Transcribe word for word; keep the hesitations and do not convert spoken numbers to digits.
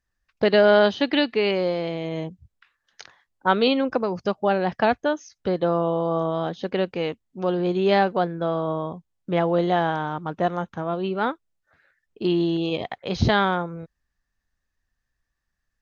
Pero yo creo que a mí nunca me gustó jugar a las cartas, pero yo creo que volvería cuando mi abuela materna estaba viva y ella